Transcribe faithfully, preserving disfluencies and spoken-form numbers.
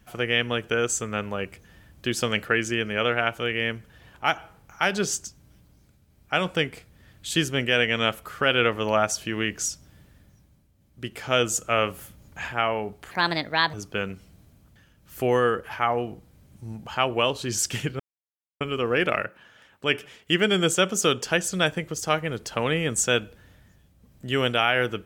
of the game like this and then like do something crazy in the other half of the game. I I just I don't think she's been getting enough credit over the last few weeks because of how prominent Rob has been for how how well she's skated under the radar. Like, even in this episode, Tyson, I think, was talking to Tony and said, you and I are the